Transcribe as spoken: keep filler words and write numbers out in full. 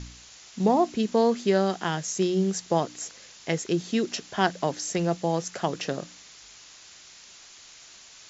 More people here are seeing sports as a huge part of Singapore's culture.